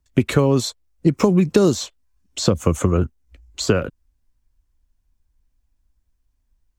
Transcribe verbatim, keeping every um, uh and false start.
because it probably does suffer from a certain